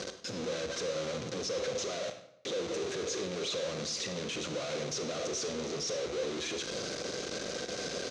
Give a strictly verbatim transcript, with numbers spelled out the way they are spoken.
that uh, is like a flat plate that fits in your saw and it's ten inches wide, and it's about the same as a saw blade. It's just